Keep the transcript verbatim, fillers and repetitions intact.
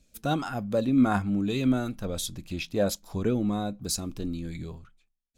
گفتم اولین محموله من توسط کشتی از کره اومد به سمت نیویورک.